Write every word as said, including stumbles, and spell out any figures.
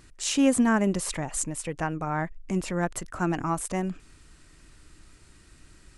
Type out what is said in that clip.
She is not in distress, Mister Dunbar, interrupted Clement Austin.